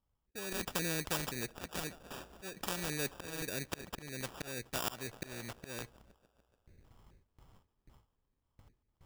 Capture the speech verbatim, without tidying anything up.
twenty-one points in the come in the third and second and the first, obviously.